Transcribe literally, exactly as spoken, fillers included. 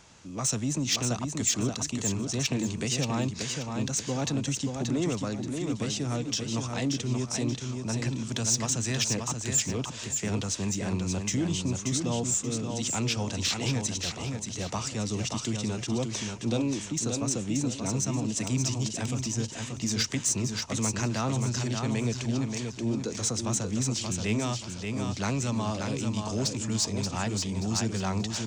Wasser wesentlich schneller abgeführt. Das geht dann sehr schnell in die Bäche rein. Und das bereitet natürlich die Probleme, weil viele Bäche halt noch einbetoniert sind. Und dann kann, wird das Wasser sehr schnell abgeführt. Während das, wenn Sie einen natürlichen Flusslauf äh, sich anschaut, dann schlängelt sich der, der Bach ja so richtig durch die Natur. Und dann fließt das Wasser wesentlich langsamer und es ergeben sich nicht einfach diese, diese Spitzen. Also man kann da noch natürlich eine Menge tun, dass das Wasser wesentlich länger und langsamer in die großen Flüsse, in den Rhein und in die Mosel gelangt.